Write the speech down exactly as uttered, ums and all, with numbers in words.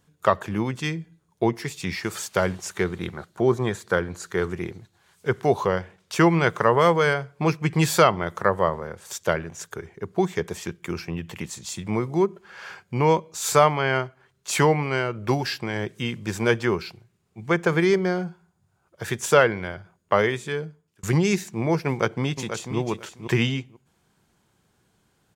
как люди, отчасти еще в сталинское время, в позднее сталинское время. Эпоха темная, кровавая, может быть, не самая кровавая в сталинской эпохе, это все-таки уже не тридцать седьмой год, но самая темная, душная и безнадежная. В это время официальная поэзия, в ней можно отметить, отметить ну, вот, три